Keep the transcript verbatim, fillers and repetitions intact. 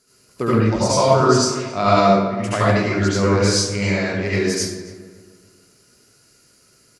thirty plus offers, uh, trying to get your notice, and it is